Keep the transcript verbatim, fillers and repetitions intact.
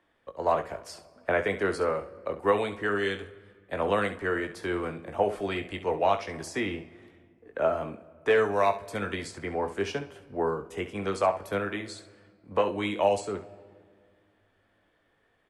a lot of cuts. And I think there's a, a growing period and a learning period too, and, and hopefully people are watching to see um, there were opportunities to be more efficient. We're taking those opportunities, but we also